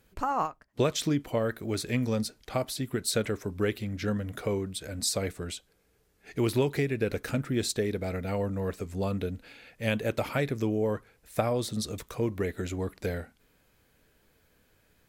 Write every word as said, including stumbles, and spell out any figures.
Park. Bletchley Park was England's top-secret center for breaking German codes and ciphers. It was located at a country estate about an hour north of London, and at the height of the war, thousands of codebreakers worked there.